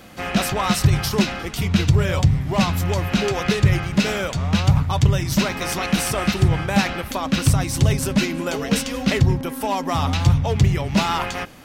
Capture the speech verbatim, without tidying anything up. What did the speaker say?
That's why I stay true and keep it real. Rhymes worth more than eighty mil. I blaze records like the sun through a magnified, precise laser beam lyrics. Hey, Rude Defara, oh me, oh my.